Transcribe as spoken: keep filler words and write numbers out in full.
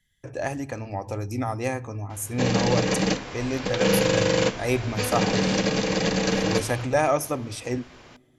اهلي كانوا معترضين عليها، كانوا حاسين ان هو ايه اللي انت لابسه ده، عيب ما يصحش، وشكلها اصلا مش حلو.